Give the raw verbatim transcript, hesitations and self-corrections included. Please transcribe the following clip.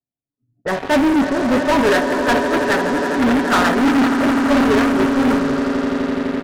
La stabilité dépend de la surface totale définie par la limite extérieure des polynomies.